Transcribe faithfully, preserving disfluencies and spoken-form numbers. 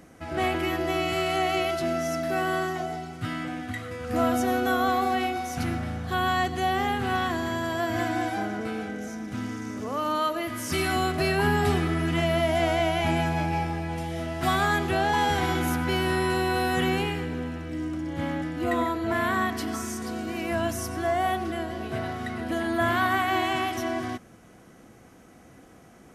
Making the ages cry, causing the wings to hide their eyes. Oh, it's your beauty, wondrous beauty, your majesty, your splendor, the light.